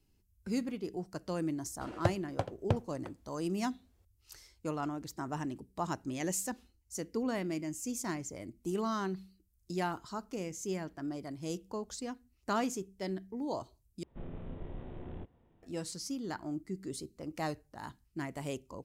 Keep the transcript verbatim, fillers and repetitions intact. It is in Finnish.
Hybridiuhkatoiminnassa on aina joku ulkoinen toimija, jolla on oikeastaan vähän niin kuin pahat mielessä. Se tulee meidän sisäiseen tilaan ja hakee sieltä meidän heikkouksia tai sitten luo, jossa sillä on kyky sitten käyttää näitä heikkouksia.